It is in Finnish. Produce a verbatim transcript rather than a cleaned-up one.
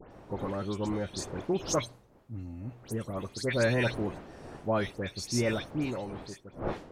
kokonaisuus on myös sitten tutka, mm-hmm. joka on tuossa kesä- ja heinäkuun vaihteessa. Sielläkin oli sitten